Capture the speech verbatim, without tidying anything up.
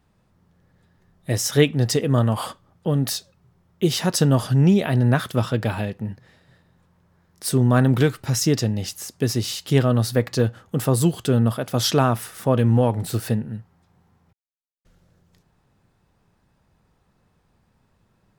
Es regnete immer noch, und ich hatte noch nie eine Nachtwache gehalten. Zu meinem Glück passierte nichts, bis ich Keranos weckte und versuchte, noch etwas Schlaf vor dem Morgen zu finden.